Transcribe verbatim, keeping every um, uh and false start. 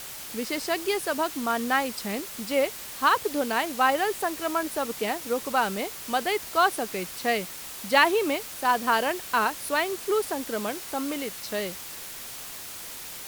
विशेषज्ञसभक माननाय छनि जे हाथ धोनाय वायरल संक्रमणसबकेँ रोकबामे मदति कऽ सकैत छै जाहिमे साधारण आ स्वाइन फ्लू संक्रमण सम्मिलित छै।